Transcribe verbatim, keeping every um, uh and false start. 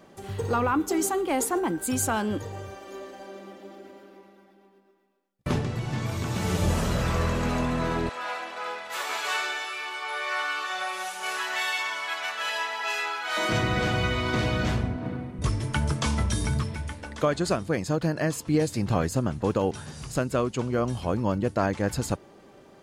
瀏覽最新嘅新聞資訊。各位早晨，歡迎收聽 S B S 電台新聞報道。新州中央海岸一帶嘅七十